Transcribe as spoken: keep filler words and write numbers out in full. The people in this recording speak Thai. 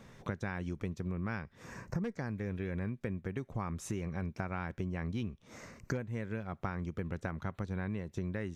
กระจายอยู่เป็นจำนวนมากทำให้การเดินเรือนั้นเป็นไปด้วยความเสี่ยงอันตรายเป็นอย่างยิ่งเกิดเหตุเรืออับปางอยู่เป็นประจำครับเพราะฉะนั้นเนี่ยจึงได้